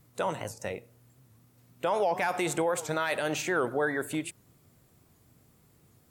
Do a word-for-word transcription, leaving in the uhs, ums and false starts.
Don't hesitate. Don't walk out these doors tonight unsure of where your future